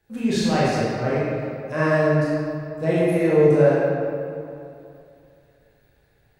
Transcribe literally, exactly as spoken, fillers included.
You slice it, right? And they feel that